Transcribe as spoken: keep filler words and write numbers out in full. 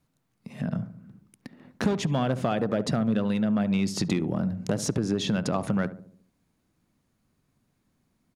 Yeah. Coach modified it by telling me to lean on my knees to do one. That's the position that's often recommended.